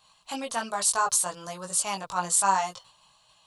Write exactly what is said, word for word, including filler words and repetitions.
Henry Dunbar stopped suddenly with his hand upon his side.